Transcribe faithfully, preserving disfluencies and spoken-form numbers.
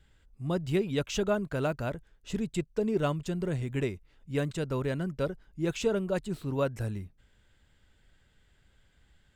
मध्ये यक्षगान कलाकार श्री चित्तनी रामचंद्र हेगडे यांच्या दौऱ्यानंतर यक्षरंगाची सुरुवात झाली.